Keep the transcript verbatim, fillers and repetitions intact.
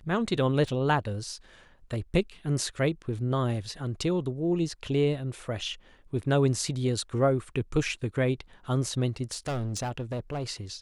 Mounted on little ladders, they pick and scrape with knives until the wall is clear and fresh, with no insidious growth to push the great uncemented stones out of their places.